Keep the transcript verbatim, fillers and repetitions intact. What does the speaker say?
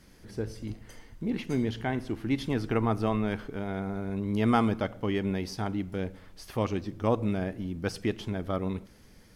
W sesji mieliśmy mieszkańców licznie zgromadzonych, nie mamy tak pojemnej sali, by stworzyć godne i bezpieczne warunki.